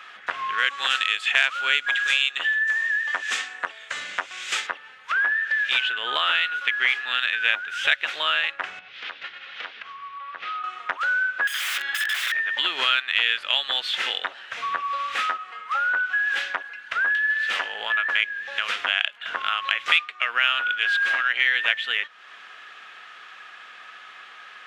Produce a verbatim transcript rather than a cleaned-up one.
The red one is halfway between each of the lines. The green one is at the second line. And the blue one is almost full. So we'll want to make note of that. Um, I think around this corner here is actually a